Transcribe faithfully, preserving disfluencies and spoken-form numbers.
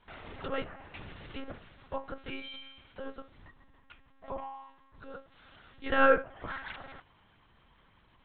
Wait, there's a, you know.